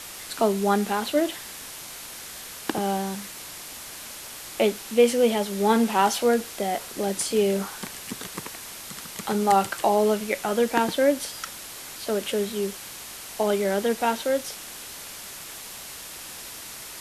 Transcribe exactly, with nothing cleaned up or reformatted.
It's called one password. Uh, it basically has one password that lets you unlock all of your other passwords. So it shows you all your other passwords.